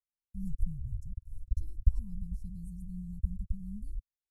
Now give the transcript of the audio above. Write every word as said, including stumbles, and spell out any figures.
Jak najbardziej. Czy wyparłabym siebie ze względu na tamte poglądy?